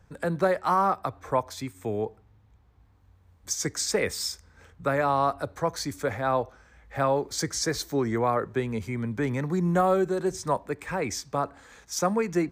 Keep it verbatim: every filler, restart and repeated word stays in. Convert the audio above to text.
And they are a proxy for success. They are a proxy for how, how successful you are at being a human being. And we know that it's not the case, but somewhere deep